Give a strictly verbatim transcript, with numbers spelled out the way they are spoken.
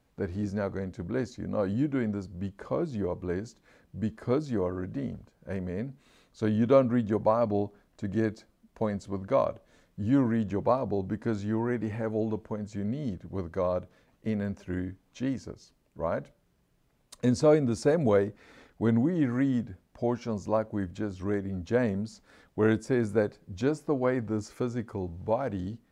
that he's now going to bless you. No, you're doing this because you are blessed, because you are redeemed. Amen. So you don't read your Bible to get points with God. You read your Bible because you already have all the points you need with God in and through Jesus, right? And so in the same way, when we read portions like we've just read in James, where it says that just the way this physical body